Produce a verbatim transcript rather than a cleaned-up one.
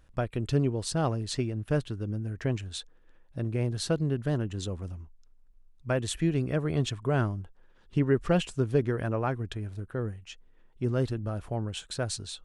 By continual sallies he infested them in their trenches, and gained sudden advantages over them. By disputing every inch of ground, he repressed the vigor and alacrity of their courage, elated by former successes.